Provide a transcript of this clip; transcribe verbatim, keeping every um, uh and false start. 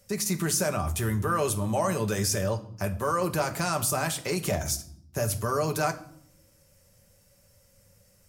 sixty percent off during Burrow's Memorial Day sale at burrow.com slash ACAST. That's burrow dot com.